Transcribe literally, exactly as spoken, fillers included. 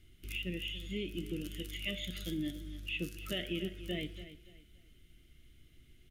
Шәара шәзы игәырӷьаҽҳәашаханы шәыгәқәа ирықәтәааит.